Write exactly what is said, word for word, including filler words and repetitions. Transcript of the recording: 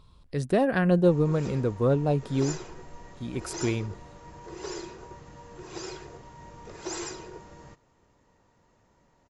"Is there another woman in the world like you?" he exclaimed.